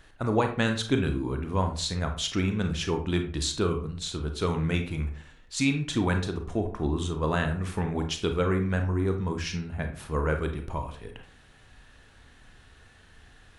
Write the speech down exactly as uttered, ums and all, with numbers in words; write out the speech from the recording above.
and the white man's canoe, advancing upstream in the short-lived disturbance of its own making, seemed to enter the portals of a land from which the very memory of motion had forever departed.